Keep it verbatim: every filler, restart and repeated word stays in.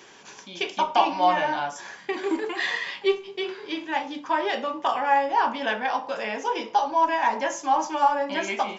he he talk more than us. if if if like he quiet don't talk right then I'll be like very awkward eh so he talk more then I just smile smile then just talk